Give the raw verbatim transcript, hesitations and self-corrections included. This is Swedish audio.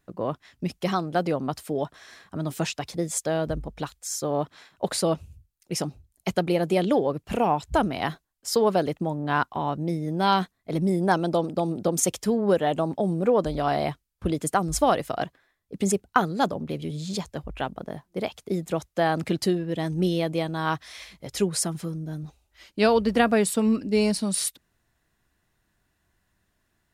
Och mycket handlade ju om att få ja, men de första krisstöden på plats och också liksom, etablera dialog, prata med så väldigt många av mina, eller mina, men de, de, de sektorer, de områden jag är politiskt ansvarig för. I princip alla de blev ju jättehårt drabbade direkt. Idrotten, kulturen, medierna, trossamfunden. Ja, och det drabbar ju som, det är en sån st-